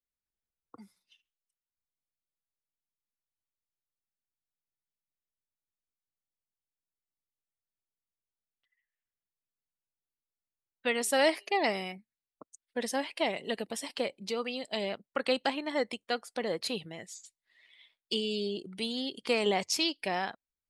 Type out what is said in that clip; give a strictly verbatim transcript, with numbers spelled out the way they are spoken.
Pero ¿sabes qué? Pero ¿sabes qué? Lo que pasa es que yo vi, eh, porque hay páginas de TikToks, pero de chismes. Y vi que la chica